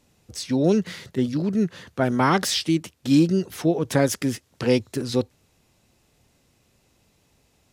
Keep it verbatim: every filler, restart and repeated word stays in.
der Juden bei Marx steht gegen vorurteilsgeprägte Sozialismus.